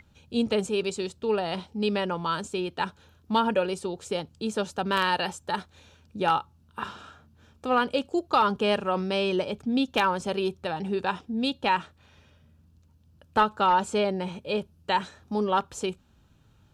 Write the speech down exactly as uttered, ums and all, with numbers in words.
intensiivisyys tulee nimenomaan siitä mahdollisuuksien isosta määrästä ja tavallaan ei kukaan kerro meille, että mikä on se riittävän hyvä, mikä takaa sen, että mun lapsi